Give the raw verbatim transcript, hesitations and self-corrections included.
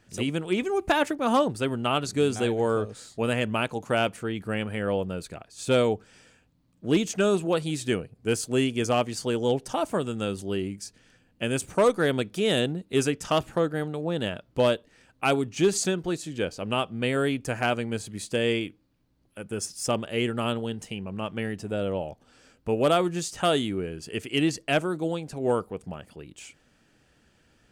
So, even even with Patrick Mahomes, they were not as good as they were close. when they had Michael Crabtree, Graham Harrell, and those guys. So Leach knows what he's doing. This league is obviously a little tougher than those leagues, and this program, again, is a tough program to win at. But I would just simply suggest, I'm not married to having Mississippi State at this some eight or nine win team. I'm not married to that at all. But what I would just tell you is, if it is ever going to work with Mike Leach,